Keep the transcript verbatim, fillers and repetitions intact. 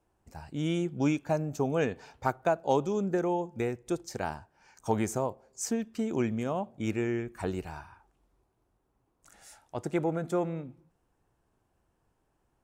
이 무익한 종을 바깥 어두운 데로 내쫓으라. 거기서 슬피 울며 이를 갈리라. 어떻게 보면 좀